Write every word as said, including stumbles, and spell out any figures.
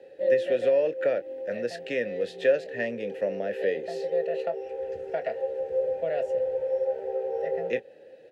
This was all cut, and the skin was just hanging from my face. It